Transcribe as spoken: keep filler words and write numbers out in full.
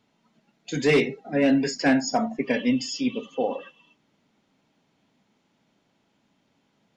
Today I understand something I didn't see before.